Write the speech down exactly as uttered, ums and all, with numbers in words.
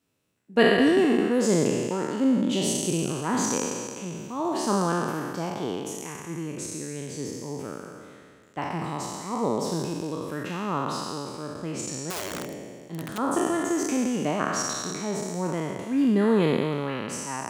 But being in prison, or even just getting arrested, can follow someone for decades after the experience is over. That can cause problems when people look for jobs or for a place to live. And the consequences can be vast, because more than three million Illinoisans have